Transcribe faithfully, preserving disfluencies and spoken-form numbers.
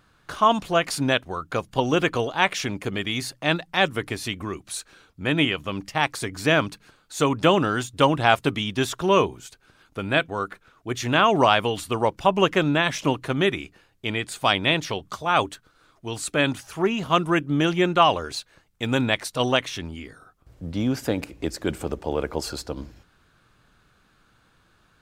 complex network of political action committees and advocacy groups, many of them tax-exempt, so donors don't have to be disclosed. The network, which now rivals the Republican National Committee in its financial clout, will spend three hundred million dollars in the next election year. Do you think it's good for the political system